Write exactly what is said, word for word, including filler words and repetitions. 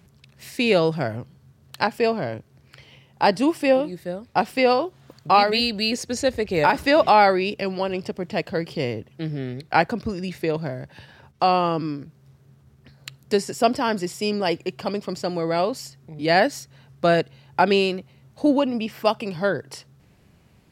feel her. I feel her. I do feel. What do you feel? I feel Ari. Be, be specific here. I feel Ari and wanting to protect her kid. Mm-hmm. I completely feel her. Um, does sometimes it seem like it coming from somewhere else? Mm-hmm. Yes, but I mean, who wouldn't be fucking hurt?